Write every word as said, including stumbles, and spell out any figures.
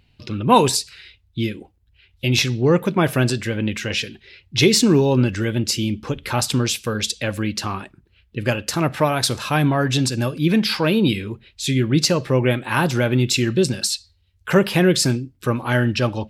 them the most? You. And you should work with my friends at Driven Nutrition. Jason Rule and the Driven team put customers first every time. They've got a ton of products with high margins, and they'll even train you so your retail program adds revenue to your business. Kirk Henriksen from Iron Jungle